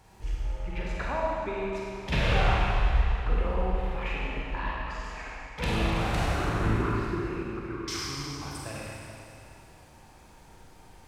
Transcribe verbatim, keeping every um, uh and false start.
You just can't beat good old-fashioned axe. You're wasting your true aesthetic.